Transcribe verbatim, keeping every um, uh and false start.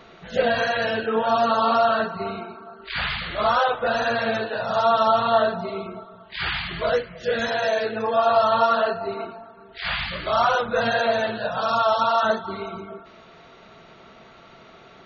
جاء الوادي غاب الهادي ضج الوادي غاب الهادي